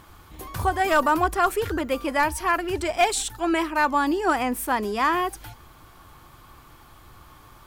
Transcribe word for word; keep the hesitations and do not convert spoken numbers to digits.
خدایا با ما توفیق بده که در ترویج عشق و مهربانی و انسانیت